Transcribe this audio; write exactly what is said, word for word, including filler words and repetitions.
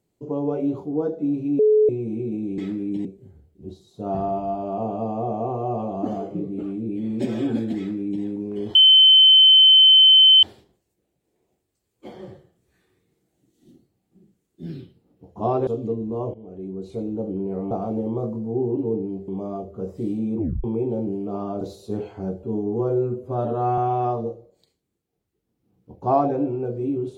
wa ikhwatihi lis-sa'ilin. Qala sallallahu alaihi wasallam ni'matan maghbunun ma kathirun minan nas sihhatu wal faragh. Qala an-nabiy